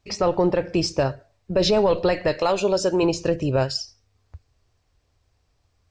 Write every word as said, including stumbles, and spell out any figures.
Text del contractista. Vegeu el plec de clàusules administratives.